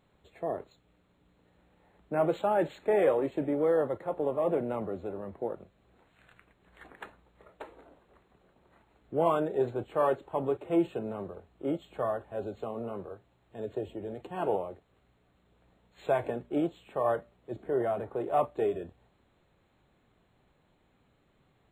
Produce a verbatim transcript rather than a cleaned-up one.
charts. Now, besides scale, you should be aware of a couple of other numbers that are important. One is the chart's publication number. Each chart has its own number, and it's issued in a catalog. Second, each chart is periodically updated.